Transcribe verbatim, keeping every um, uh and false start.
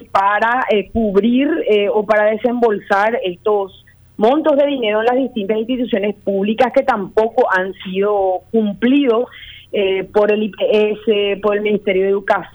para eh, cubrir eh, o para desembolsar estos montos de dinero en las distintas instituciones públicas que tampoco han sido cumplidos eh, por el I P S, por el Ministerio de Educación.